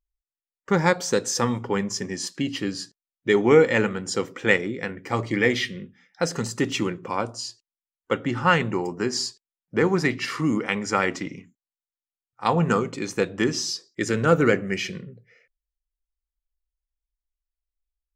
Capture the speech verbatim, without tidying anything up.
Perhaps at some points in his speeches there were elements of play and calculation as constituent parts, but behind all this there was a true anxiety. Our note is that this is another admission